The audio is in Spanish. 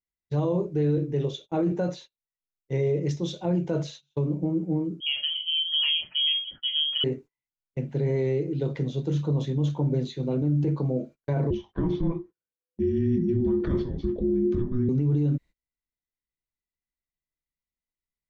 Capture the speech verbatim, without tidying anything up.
Cuidado de, de los hábitats, eh, estos hábitats son un, un eh, entre lo que nosotros conocimos convencionalmente como carros. Casa y, y una casa, o sea, como intermedio. Un híbrido